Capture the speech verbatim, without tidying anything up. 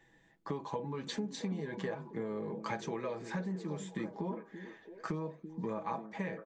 그 건물 층층이 이렇게 어, 같이 올라가서 사진 찍을 수도 있고 그 뭐 앞에